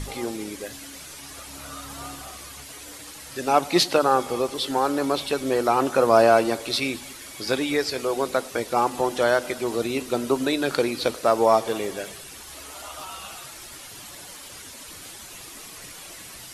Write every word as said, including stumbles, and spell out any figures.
की उम्मीद है। जनाब किस तरह हज़रत उस्मान ने मस्जिद में ऐलान करवाया या किसी ज़रिए से लोगों तक पैगाम पहुंचाया कि जो गरीब गंदुम नहीं ना खरीद सकता वो आके ले जाए?